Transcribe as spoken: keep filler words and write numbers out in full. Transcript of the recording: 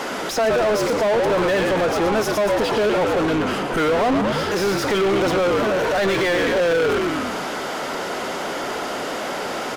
Seite ausgebaut, wir haben mehr Informationen draufgestellt, auch von den Hörern. Es ist uns gelungen, dass wir einige äh,